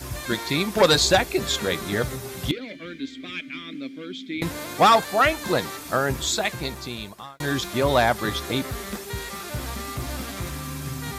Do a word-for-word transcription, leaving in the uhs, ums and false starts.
team for the second straight year. Gill earned a spot on the first team, while Franklin earned second team honors. Gill averaged eight